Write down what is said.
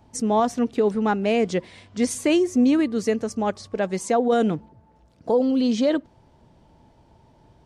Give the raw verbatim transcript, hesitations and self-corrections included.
mostram que houve uma média de seis mil e duzentas mortes por A V C ao ano, com um ligeiro